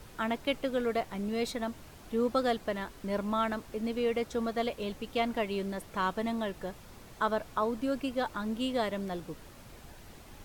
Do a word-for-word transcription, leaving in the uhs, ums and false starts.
അണക്കെട്ടുകളുടെ അന്വേഷണം, രൂപകൽപ്പന, നിർമ്മാണം എന്നിവയുടെ ചുമതല ഏൽപ്പിക്കാൻ കഴിയുന്ന സ്ഥാപനങ്ങൾക്ക് അവർ ഔദ്യോഗിക അംഗീകാരം നൽകും.